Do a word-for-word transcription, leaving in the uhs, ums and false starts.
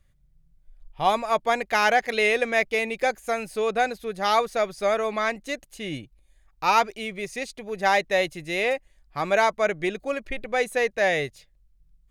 हम अपन कारक लेल मैकेनिकक संशोधन सुझावसभसँ रोमाञ्चित छी। आब ई विशिष्ट बुझाइत अछि जे हमरा पर बिलकुल फिट बैसैत अछि।